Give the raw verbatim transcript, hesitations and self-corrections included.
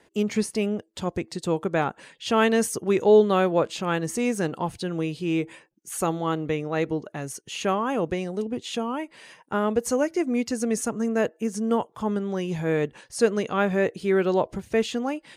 interesting topic to talk about. Shyness, we all know what shyness is, and often we hear someone being labelled as shy or being a little bit shy. Um, but selective mutism is something that is not commonly heard. Certainly I heard, hear it a lot professionally,